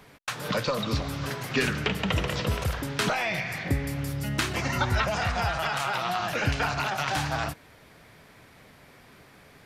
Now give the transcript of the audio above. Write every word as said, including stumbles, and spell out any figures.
I tell him this one. Get her. Bang!